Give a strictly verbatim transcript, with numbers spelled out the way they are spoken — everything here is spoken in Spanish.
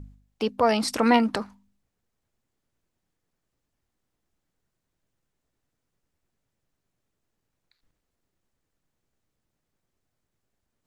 tipo de instrumento.